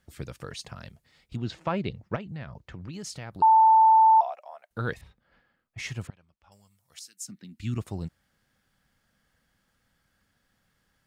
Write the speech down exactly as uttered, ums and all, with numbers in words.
for the first time. He was fighting right now to reestablish God on earth. I should have read him a poem or said something beautiful and